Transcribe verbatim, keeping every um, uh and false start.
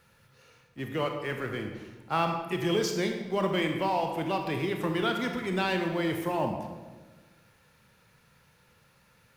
You've got everything. Um, if you're listening, want to be involved, we'd love to hear from you. Don't forget to put your name and where you're from.